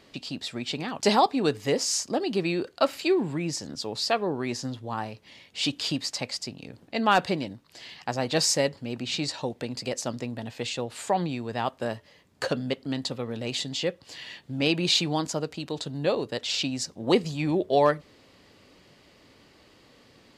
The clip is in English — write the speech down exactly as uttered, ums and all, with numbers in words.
she keeps reaching out. To help you with this, let me give you a few reasons or several reasons why she keeps texting you. In my opinion, as I just said, maybe she's hoping to get something beneficial from you without the commitment of a relationship. Maybe she wants other people to know that she's with you, or